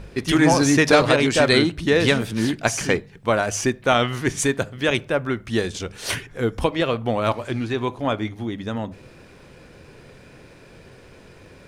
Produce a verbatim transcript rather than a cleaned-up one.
Tous les auditeurs Radio Judaïque, bienvenue à Cré. Voilà, c'est un, c'est un véritable piège. Euh, première, bon, alors nous évoquons avec vous évidemment